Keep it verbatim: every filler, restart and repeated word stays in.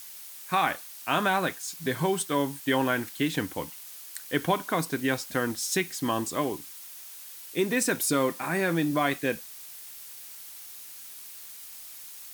Hi, I'm Alex, the host of the Onlineification Pod, a podcast that just turned six months old. In this episode, I have invited